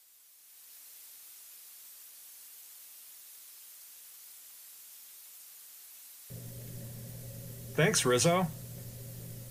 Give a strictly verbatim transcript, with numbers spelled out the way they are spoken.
Thanks, Rizzo.